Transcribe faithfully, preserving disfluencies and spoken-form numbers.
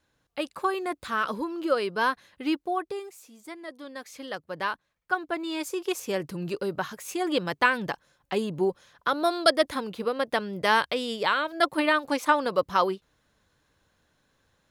ꯑꯩꯈꯣꯏꯅ ꯊꯥ ꯑꯍꯨꯝꯒꯤ ꯑꯣꯏꯕ ꯔꯤꯄꯣꯔꯇꯤꯡ ꯁꯤꯖꯟ ꯑꯗꯨ ꯅꯛꯁꯤꯜꯂꯛꯄꯗ ꯀꯝꯄꯅꯤ ꯑꯁꯤꯒꯤ ꯁꯦꯜ ꯊꯨꯝꯒꯤ ꯑꯣꯏꯕ ꯍꯛꯁꯦꯜꯒꯤ ꯃꯇꯥꯡꯗ ꯑꯩꯕꯨ ꯑꯃꯝꯕꯗ ꯊꯝꯈꯤꯕ ꯃꯇꯝꯗ ꯑꯩ ꯌꯥꯝꯅ ꯈꯣꯏꯔꯥꯡ ꯈꯣꯏꯁꯥꯎꯅꯕ ꯐꯥꯎꯏ꯫